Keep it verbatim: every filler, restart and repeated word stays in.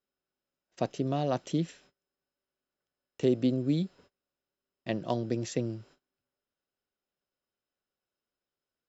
Fatimah Lateef, Tay Bin Wee and Ong Beng Seng.